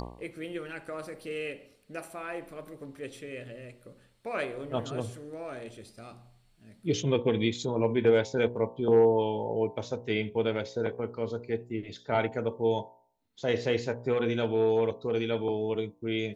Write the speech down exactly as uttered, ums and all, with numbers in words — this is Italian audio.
e quindi è una cosa che la fai proprio con piacere, ecco. Poi No, ognuno ha il sono- suo e ci sta, ecco. io sono d'accordissimo, l'hobby deve essere proprio, o il passatempo, deve essere qualcosa che ti scarica dopo sei sei sette ore di lavoro, otto ore di lavoro, in cui